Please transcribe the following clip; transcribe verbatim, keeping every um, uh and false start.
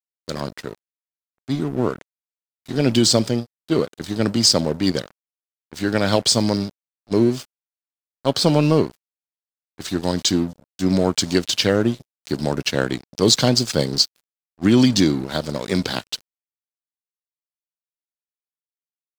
that aren't true. Be your word. If you're going to do something, do it. If you're going to be somewhere, be there. If you're going to help someone move, help someone move. If you're going to do more to give to charity, give more to charity. Those kinds of things really do have an impact.